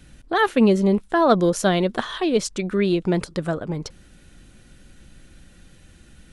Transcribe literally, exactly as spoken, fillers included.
Laughing is an infallible sign of the highest degree of mental development.